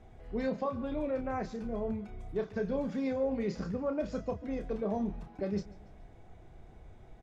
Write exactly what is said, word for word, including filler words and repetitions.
ويفضلون الناس انهم يقتدون فيهم، يستخدمون نفس التطبيق اللي هم قاعد